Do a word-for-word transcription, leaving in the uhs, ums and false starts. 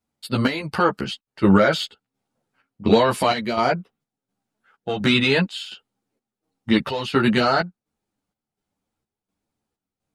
It's the main purpose, to rest, glorify God, obedience, get closer to God.